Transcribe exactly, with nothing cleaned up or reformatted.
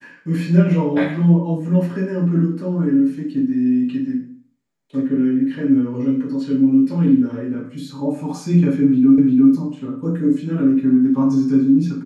Au final, genre, en Ouais. voulant, en voulant freiner un peu l'OTAN et le fait qu'il y ait des, qu'il y ait des- enfin, que l'Ukraine rejoigne potentiellement l'OTAN, il a, il a plus renforcé qu'affaibli l'OTAN, tu vois. Quoique, au final, avec euh, le départ des États-Unis, ça